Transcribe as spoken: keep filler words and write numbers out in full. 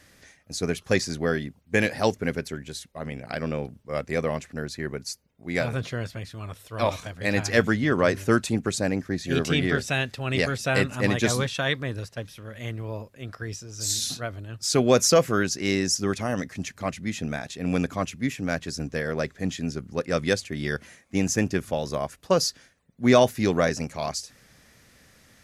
And so there's places where you benefit, health benefits are just, I mean, I don't know about the other entrepreneurs here, but it's, we got health insurance makes you want to throw oh, up every and time. And it's every year, right? thirteen percent increase year over year. eighteen percent, twenty percent. Yeah. And, I'm and like, just, I wish I made those types of annual increases in so, revenue. So what suffers is the retirement con- contribution match. And when the contribution match isn't there, like pensions of, of yesteryear, the incentive falls off. Plus, we all feel rising cost.